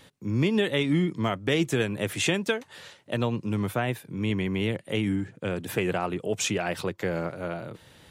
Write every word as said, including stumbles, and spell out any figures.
Minder E U, maar beter en efficiënter. En dan nummer vijf, meer, meer, meer. E U, uh, de federale optie eigenlijk. Uh, uh,